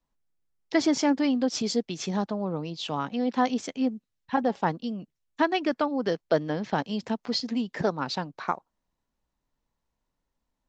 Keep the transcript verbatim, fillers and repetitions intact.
这些相对应都其实比其他动物容易抓，因为它一下一它的反应，它那个动物的本能反应，它不是立刻马上跑。